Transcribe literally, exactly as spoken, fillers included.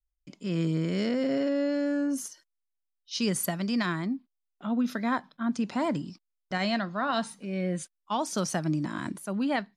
It is, she is seventy-nine. Oh, we forgot Auntie Patty. Diana Ross is also seventy-nine. So we have